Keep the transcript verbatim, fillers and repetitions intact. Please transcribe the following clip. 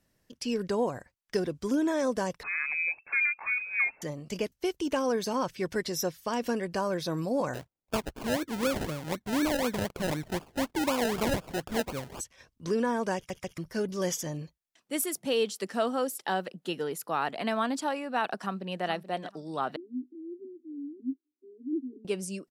to your door. Go to Blue Nile dot com to get fifty dollars off your purchase of five hundred dollars or more. That's code LISTEN at Blue Nile dot com for fifty dollars off your purchase. Blue Nile dot com, code LISTEN. This is Paige, the co-host of Giggly Squad, and I want to tell you about a company that I've been loving. Gives you